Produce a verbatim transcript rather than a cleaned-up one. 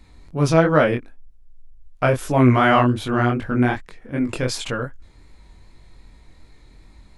Was I right? I flung my arms around her neck and kissed her.